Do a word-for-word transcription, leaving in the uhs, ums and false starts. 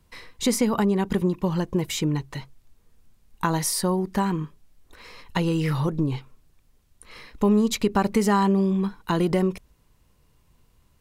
že si ho ani na první pohled nevšimnete. Ale jsou tam. A je jich hodně. Pomníčky partizánům a lidem,